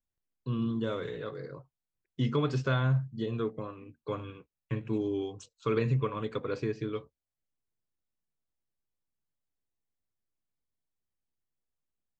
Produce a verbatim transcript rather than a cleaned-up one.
Mm, ya veo, ya veo. ¿Y cómo te está yendo con, con en tu solvencia económica, por así decirlo?